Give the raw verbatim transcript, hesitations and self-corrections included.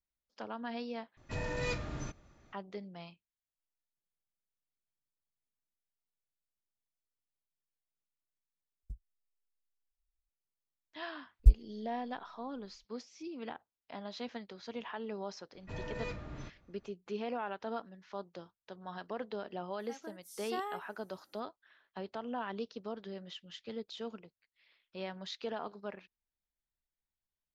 طالما هي حد ما. لا لا خالص، بصي لا، انا شايفه ان توصلي لحل وسط. انت كده بتديها له على طبق من فضه. طب ما هي برضه لو هو لسه متضايق او حاجه ضغطاه هيطلع عليكي برضه. هي مش مشكله شغلك، هي مشكله اكبر.